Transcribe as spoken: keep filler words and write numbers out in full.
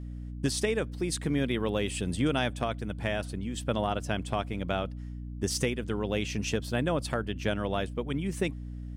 The state of police-community relations, you and I have talked in the past, and you spent a lot of time talking about the state of the relationships, and I know it's hard to generalize, but when you think